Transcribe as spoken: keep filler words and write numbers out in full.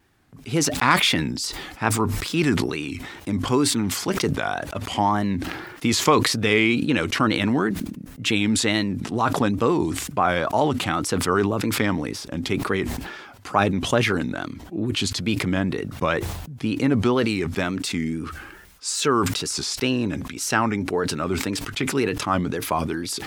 His actions have repeatedly imposed and inflicted that upon these folks. They, you know, turn inward. James and Lachlan both, by all accounts, have very loving families and take great pride and pleasure in them, which is to be commended. But the inability of them to serve, to sustain, and be sounding boards and other things, particularly at a time of their father's